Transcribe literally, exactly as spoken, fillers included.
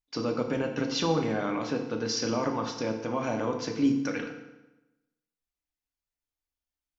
teda ka penetratsiooni ajal asetades selle armastajate vahele otse kliitorile.